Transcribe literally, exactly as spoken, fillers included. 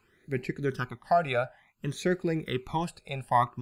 ventricular tachycardia encircling a post-infarct